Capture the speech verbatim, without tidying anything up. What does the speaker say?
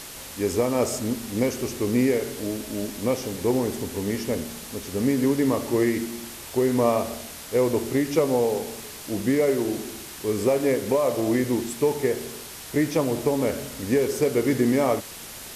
je za nas nešto što nije u, u našem domovinskom promišljanju. Znači da mi ljudima koji, kojima, evo dok pričamo, ubijaju zadnje blago u vidu stoke, pričamo o tome gdje sebe vidim ja.